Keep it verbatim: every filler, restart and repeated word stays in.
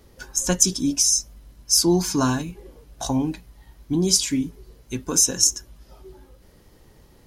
Static X, Soulfly, Prong, Ministry et Possessed.